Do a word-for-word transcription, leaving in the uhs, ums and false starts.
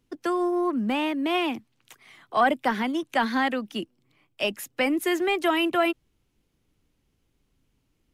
तो मैं मैं और कहानी कहाँ रुकी? एक्सपेंसेस में जॉइंट